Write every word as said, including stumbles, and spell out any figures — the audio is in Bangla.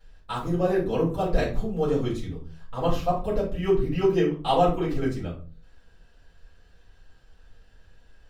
আগের বারের গরমকালটায় খুব মজা হয়েছিল। আমার সবকটা প্রিয় ভিডিও গেম আবার করে খেলেছিলাম।